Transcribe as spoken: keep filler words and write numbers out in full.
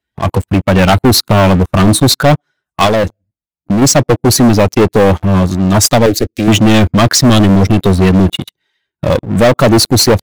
ako v prípade Rakúska alebo Francúzska, ale my sa pokúsime za tieto nastávajúce týždne maximálne možné to zjednotiť. Veľká diskusia v